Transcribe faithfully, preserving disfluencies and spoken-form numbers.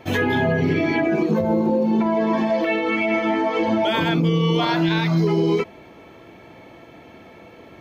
membuat aku